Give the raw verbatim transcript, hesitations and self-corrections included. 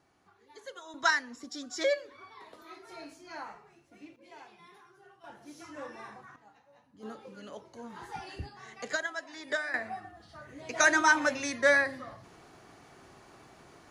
Isa may uban, si Chinchin? Chinchin siya. Si Bibian. Chinchin Ginu ginuok ko. Ikaw na mag-leader. Ikaw na ang mag-leader.